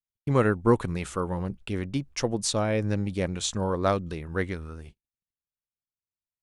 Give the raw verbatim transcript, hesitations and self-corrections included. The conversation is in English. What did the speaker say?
He muttered brokenly for a moment, gave a deep, troubled sigh, and then began to snore loudly and regularly.